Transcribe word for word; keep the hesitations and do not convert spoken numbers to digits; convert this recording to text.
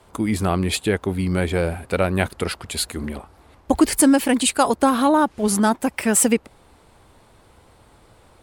Takový z náměstí jako víme, že teda nějak trošku česky uměla. Pokud chceme Františka Otáhala poznat, tak se vy